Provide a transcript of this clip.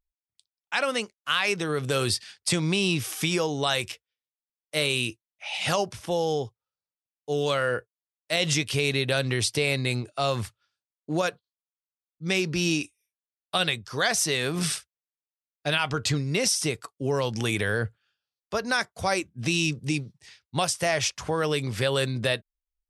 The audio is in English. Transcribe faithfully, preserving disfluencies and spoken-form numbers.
I don't think either of those, to me, feel like a helpful or educated understanding of what may be an aggressive, an opportunistic world leader, but not quite the the mustache twirling villain that